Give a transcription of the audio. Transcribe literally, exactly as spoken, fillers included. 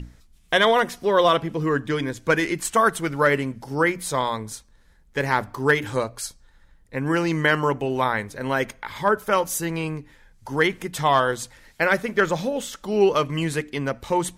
and I want to explore a lot of people who are doing this, but it, it starts with writing great songs that have great hooks and really memorable lines and like heartfelt singing, great guitars. And I think there's a whole school of music in the post